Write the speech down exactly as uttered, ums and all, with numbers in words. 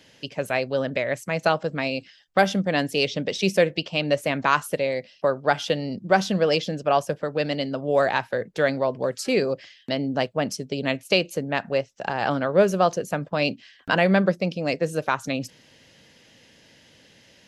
because I will embarrass myself with my Russian pronunciation, but she sort of became this ambassador for Russian Russian relations, but also for women in the war effort during World War Two, and like went to the United States and met with uh, Eleanor Roosevelt at some point. And I remember thinking like, this is a fascinating